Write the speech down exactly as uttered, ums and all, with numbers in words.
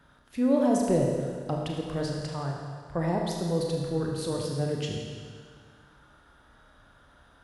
Fuel has been, up to the present time, perhaps the most important source of energy.